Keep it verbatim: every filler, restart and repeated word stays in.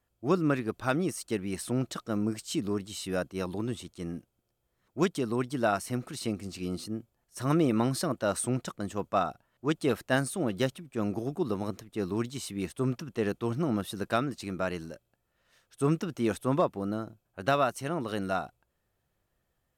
월머리가 밤이 스케비 송착 먹치 로지 시와데 론돈 시킨 워제 로지라 샘클 생근지긴신 상미 망상다 송착은 줘봐 워제 단송 야집종 고고로 먹은답제 로지 시비 쏨트브데레 도는 없이다 감을 지금 바릴 쏨트브데 쏨바보나 다바 체랑르긴라